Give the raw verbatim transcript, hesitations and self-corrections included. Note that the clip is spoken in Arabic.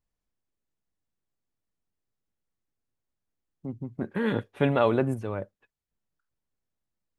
فيلم اولاد الذوق.